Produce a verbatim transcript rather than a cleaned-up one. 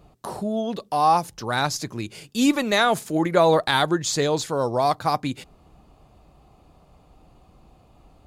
cooled off drastically. Even now, forty dollars average sales for a raw copy